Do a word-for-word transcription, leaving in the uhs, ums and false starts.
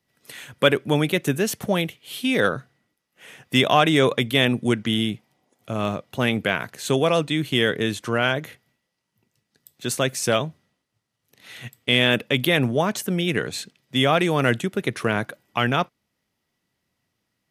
But when we get to this point here, the audio again would be uh, playing back. So what I'll do here is drag just like so. And again, watch the meters. The audio on our duplicate track are not